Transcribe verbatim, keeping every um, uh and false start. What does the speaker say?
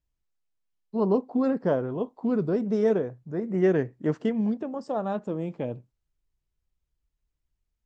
Pô, loucura, cara. Loucura, doideira, doideira. Eu fiquei muito emocionado também, cara.